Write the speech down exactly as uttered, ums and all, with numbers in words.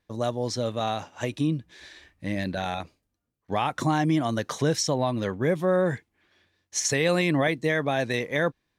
levels of uh, hiking and uh, rock climbing on the cliffs along the river, sailing right there by the airport.